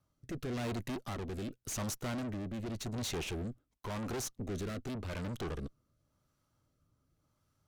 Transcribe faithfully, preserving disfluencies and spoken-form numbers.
ആയിരത്തി തൊള്ളായിരത്തി അറുപതിൽ സംസ്ഥാനം രൂപീകരിച്ചതിനു ശേഷവും കോൺഗ്രസ് ഗുജറാത്തിൽ ഭരണം തുടർന്നു.